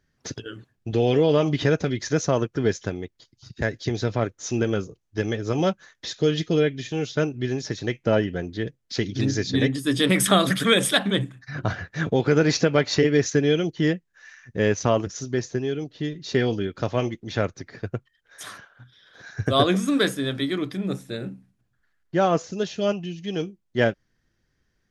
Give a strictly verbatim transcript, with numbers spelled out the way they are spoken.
Doğru olan bir kere tabii ki de sağlıklı beslenmek. Ya- Kimse farklısın demez demez ama psikolojik olarak düşünürsen birinci seçenek daha iyi bence. Şey ikinci Birin- Birinci seçenek. seçenek sağlıklı beslenmek. O kadar işte bak şey besleniyorum ki e, sağlıksız besleniyorum ki şey oluyor. Kafam gitmiş artık. Sağlıksız mı besleniyorsun? Peki rutin nasıl senin? Ya aslında şu an düzgünüm. Yani